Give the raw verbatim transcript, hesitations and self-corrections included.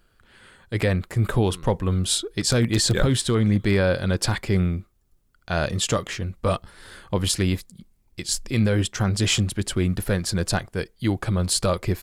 again, can cause problems. It's it's supposed yeah. to only be a, an attacking uh, instruction, but obviously if it's in those transitions between defense and attack that you'll come unstuck if